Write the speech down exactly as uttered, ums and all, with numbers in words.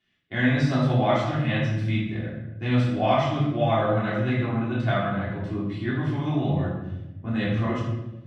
Aaron and his sons will wash their hands and feet there. They must wash with water whenever they go into the tabernacle to appear before the Lord. When they approach